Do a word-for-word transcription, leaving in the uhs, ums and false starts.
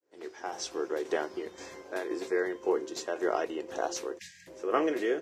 and your password right down here. That is very important. Just have your I D and password. So what I'm going to do